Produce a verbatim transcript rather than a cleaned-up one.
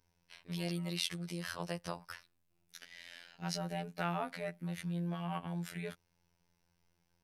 Wie erinnerst du dich an diesen Tag? Also an diesem Tag hat mich mein Mann am frühen